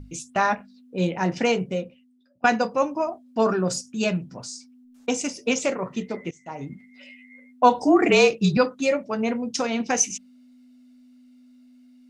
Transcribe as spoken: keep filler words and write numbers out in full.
está eh, al frente, cuando pongo por los tiempos, ese, ese rojito que está ahí, ocurre, y yo quiero poner mucho énfasis